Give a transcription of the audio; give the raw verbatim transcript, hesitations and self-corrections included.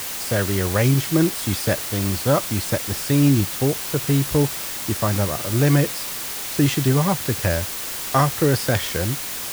So rearrangements, you set things up, you set the scene, you talk to people, you find out about the limits. So you should do aftercare. After a session,